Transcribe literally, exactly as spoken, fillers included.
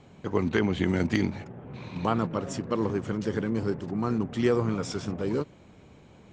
Contemos si me entiende. ¿Van a participar los diferentes gremios de Tucumán nucleados en la sesenta y dos?